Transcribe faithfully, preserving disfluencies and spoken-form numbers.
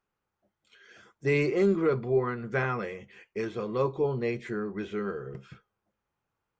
The Ingrebourne Valley is a local nature reserve.